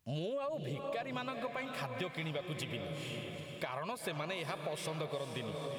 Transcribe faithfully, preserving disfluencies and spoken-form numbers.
ମୁଁ ଆଉ ଭିକାରୀମାନଙ୍କ ପାଇଁ ଖାଦ୍ୟ କିଣିବାକୁ ଯିବିନି, କାରଣ ସେମାନେ ଏହା ପସନ୍ଦ କରନ୍ତିନି।